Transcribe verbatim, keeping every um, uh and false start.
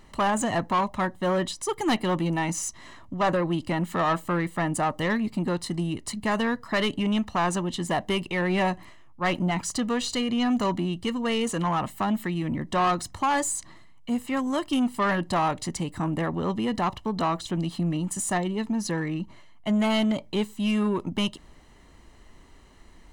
Plaza at Ballpark Village. It's looking like it'll be a nice weather weekend for our furry friends out there. You can go to the Together Credit Union Plaza, which is that big area right next to Busch Stadium. There'll be giveaways and a lot of fun for you and your dogs. Plus, if you're looking for a dog to take home, there will be adoptable dogs from the Humane Society of Missouri. And then if you make